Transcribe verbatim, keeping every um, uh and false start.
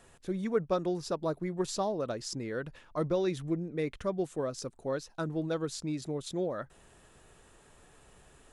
So you would bundle us up like we were solid, I sneered. Our bellies wouldn't make trouble for us, of course, and we'll never sneeze nor snore.